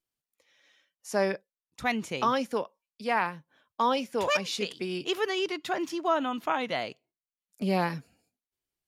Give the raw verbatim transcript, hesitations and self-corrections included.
So twenty. I thought, yeah, I thought twenty? I should be. Even though you did twenty-one on Friday. Yeah.